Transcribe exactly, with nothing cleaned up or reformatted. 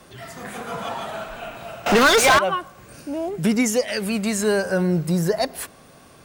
Ja, was ist ja, aber, wie diese, wie diese, ähm, diese App